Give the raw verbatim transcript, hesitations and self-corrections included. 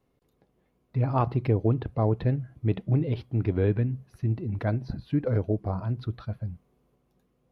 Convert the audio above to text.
Derartige Rundbauten mit unechten Gewölben sind in ganz Südeuropa anzutreffen.